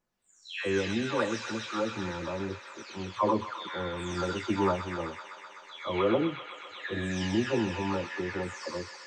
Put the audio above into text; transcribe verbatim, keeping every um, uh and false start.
هي ميزة وعيب في نفس الوقت إن يبقى عندِك إن أصحابك آآ من المدرسة ييجوا معاكِ الجامعة. أولًا الميزة إن هُم كده، كده صحابك.